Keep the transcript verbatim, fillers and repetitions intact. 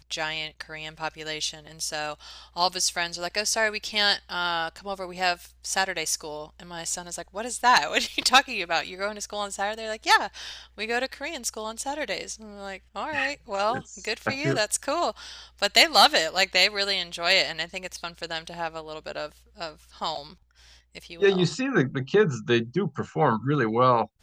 giant Korean population, and so all of his friends are like, oh, sorry, we can't uh, come over, we have Saturday school. And my son is like, what is that? What are you talking about? You're going to school on Saturday? They're like, yeah, we go to Korean school on Saturdays. And I'm like, all right, well, That's, good for you, that's cool. But they love it, like they really enjoy it, and I think it's fun for them to have a little bit of, of home, if you yeah, you will. see the, the kids, they do perform really well